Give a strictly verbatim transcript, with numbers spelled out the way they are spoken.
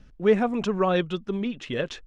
We haven't arrived at the meet yet.